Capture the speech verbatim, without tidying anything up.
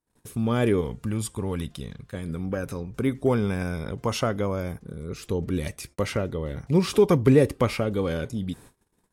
Марио плюс кролики. Kingdom Battle. Прикольная, пошаговая. Что, блядь, пошаговая? Ну что-то, блядь, пошаговое, отъеби.